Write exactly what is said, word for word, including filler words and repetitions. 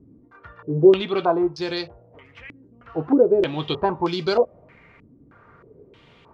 un buon libro da leggere, oppure avere molto tempo libero